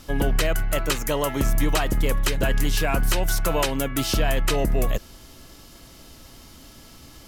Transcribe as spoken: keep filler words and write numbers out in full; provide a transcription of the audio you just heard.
ноу-кэп — это с головы сбивать кепки. В отличие от отцовского он обещает опу.